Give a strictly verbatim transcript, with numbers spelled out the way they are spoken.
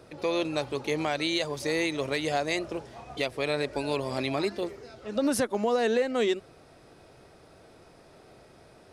Todo lo que es María, José y los reyes adentro, y afuera le pongo los animalitos. ¿En dónde se acomoda el heno y en